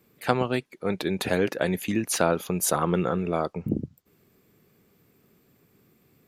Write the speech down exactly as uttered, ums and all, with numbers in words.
Einkammerig und enthält eine Vielzahl von Samenanlagen.